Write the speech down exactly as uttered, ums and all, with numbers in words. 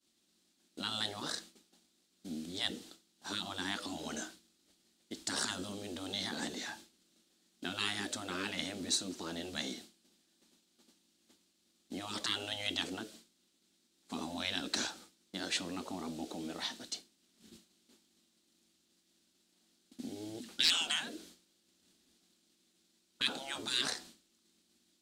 lan lañ wax yan haula qawmuna ittakhadhu min dunihi aliha la yatuna alayhim bi sultanin bayyin ñu waxtaan nu ñuy def nag fa huwa ila al-kahf yanshur lakum rabbukum min rahmati ak ñu baax